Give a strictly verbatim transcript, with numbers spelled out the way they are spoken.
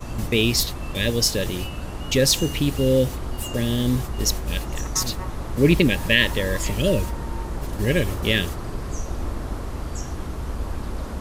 based Bible study just for people from this podcast. What do you think about that, Derek? Solid. Great idea. Yeah.